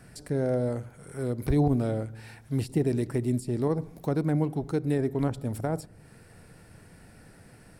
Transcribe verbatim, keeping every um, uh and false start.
că împreună misterele credinței lor, cu atât mai mult cu cât ne recunoaștem frați,